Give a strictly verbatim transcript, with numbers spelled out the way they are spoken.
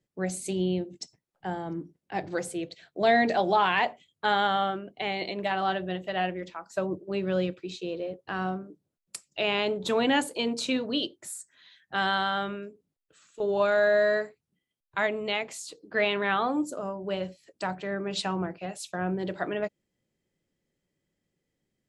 received, um, I've received, learned a lot um, and, and got a lot of benefit out of your talk. So we really appreciate it. Um, and join us in two weeks um, for our next grand rounds with Doctor Michelle Marquez from the Department of